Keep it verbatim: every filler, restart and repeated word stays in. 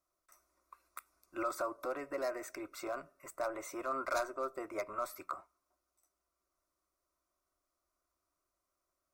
Los autores de la descripción establecieron rasgos de diagnóstico.